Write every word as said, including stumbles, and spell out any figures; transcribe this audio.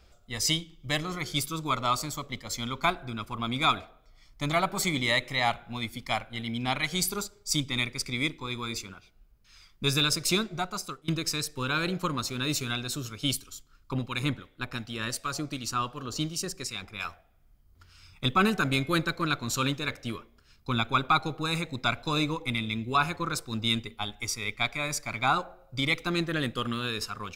y así ver los registros guardados en su aplicación local de una forma amigable. Tendrá la posibilidad de crear, modificar y eliminar registros sin tener que escribir código adicional. Desde la sección Data Store Indexes podrá ver información adicional de sus registros, como por ejemplo la cantidad de espacio utilizado por los índices que se han creado. El panel también cuenta con la consola interactiva, con la cual Paco puede ejecutar código en el lenguaje correspondiente al S D K que ha descargado directamente en el entorno de desarrollo.